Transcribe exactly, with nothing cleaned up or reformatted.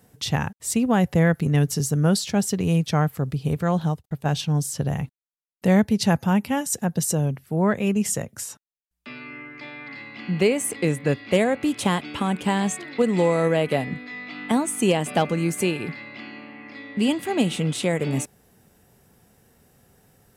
Chat. See why Therapy Notes is the most trusted E H R for behavioral health professionals today. Therapy Chat Podcast, episode four eighty-six. This is the Therapy Chat Podcast with Laura Reagan, L C S W C. The information shared in this